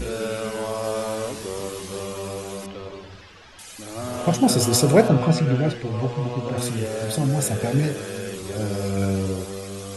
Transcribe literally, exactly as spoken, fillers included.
Franchement, ça, ça devrait être un principe de base pour beaucoup, beaucoup de personnes. Comme ça, au moins, ça permet euh,